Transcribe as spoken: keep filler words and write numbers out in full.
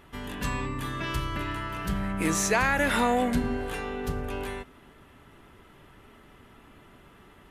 inside a home.